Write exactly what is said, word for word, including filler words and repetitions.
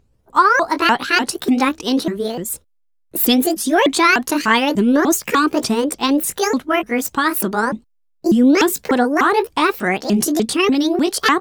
all about how to conduct interviews. Since it's your job to hire the most competent and skilled workers possible, you must put a lot of effort into determining which